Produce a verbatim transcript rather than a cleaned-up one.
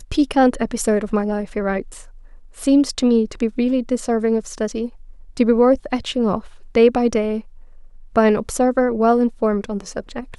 piquant episode of my life, he writes, seems to me to be really deserving of study, to be worth etching off, day by day, by an observer well informed on the subject.